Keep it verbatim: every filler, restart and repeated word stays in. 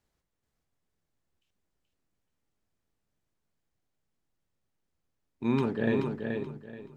Mm, ok, ok, ok.